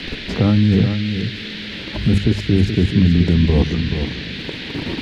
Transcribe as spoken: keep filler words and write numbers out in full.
Panie, my wszyscy jesteśmy ludem Bożym.